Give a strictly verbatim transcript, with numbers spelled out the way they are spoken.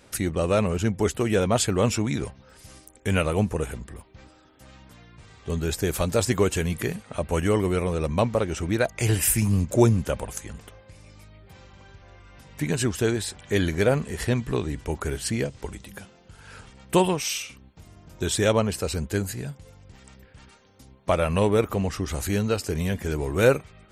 ciudadano ese impuesto y además se lo han subido. En Aragón, por ejemplo, donde este fantástico Echenique apoyó al gobierno de Lambán para que subiera el cincuenta por ciento. Fíjense ustedes el gran ejemplo de hipocresía política. Todos deseaban esta sentencia para no ver cómo sus haciendas tenían que devolver